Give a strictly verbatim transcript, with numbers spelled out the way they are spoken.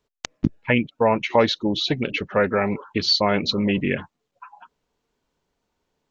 Paint Branch High School's signature program is Science and Media.